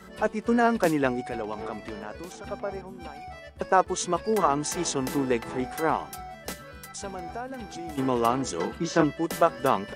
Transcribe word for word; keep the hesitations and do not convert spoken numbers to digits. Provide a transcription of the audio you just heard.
At ito na ang kanilang ikalawang kampyonato sa kaparehong line, matapos makuha ang Season two Leg three crown. Samantalang Jamie Malonzo, isang putback dunk